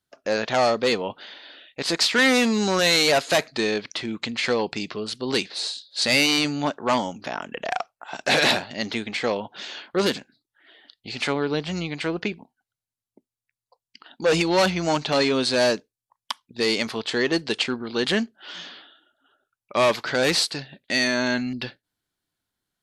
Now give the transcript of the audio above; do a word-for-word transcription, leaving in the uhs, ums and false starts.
the Tower of Babel, it's extremely effective to control people's beliefs. Same what Rome found it out. And to control religion. You control religion, you control the people. But he, what he won't tell you is that they infiltrated the true religion of Christ, and